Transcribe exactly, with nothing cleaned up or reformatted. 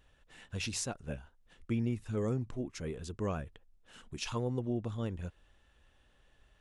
as she sat there, beneath her own portrait as a bride, which hung on the wall behind her.